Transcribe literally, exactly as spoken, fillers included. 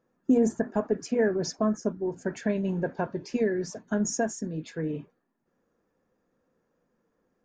He is the puppeteer responsible for training the puppeteers on Sesame Tree.